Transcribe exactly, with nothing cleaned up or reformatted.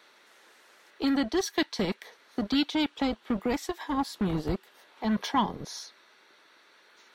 In the discotheque, the D J played progressive house music and trance.